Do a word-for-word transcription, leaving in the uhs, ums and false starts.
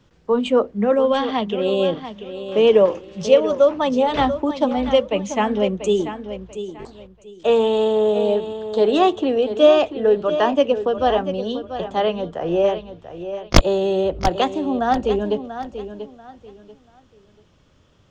Poncho, no lo vas a creer, pero llevo dos mañanas justamente pensando en ti. Eh, quería escribirte lo importante que fue para mí estar en el taller. Eh, marcaste un antes y un después.